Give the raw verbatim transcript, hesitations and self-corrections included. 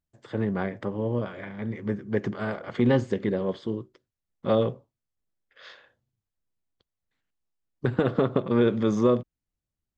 تتخانق معاه؟ طب هو يعني بت- بتبقى في لذة كده، مبسوط. اه. بالظبط.